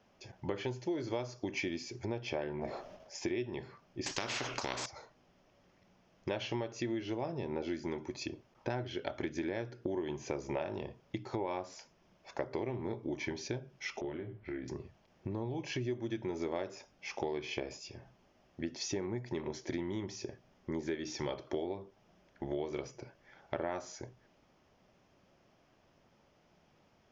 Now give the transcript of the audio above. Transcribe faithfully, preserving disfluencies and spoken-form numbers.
Большинство из вас учились в начальных, средних и старших классах. Наши мотивы и желания на жизненном пути также определяют уровень сознания и класс, в котором мы учимся в школе жизни. Но лучше ее будет называть школой счастья. Ведь все мы к нему стремимся, независимо от пола, возраста, расы,